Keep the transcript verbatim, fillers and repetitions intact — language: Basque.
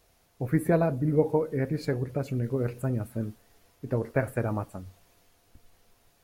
Ofiziala Bilboko herri segurtasuneko ertzaina zen, eta urteak zeramatzan.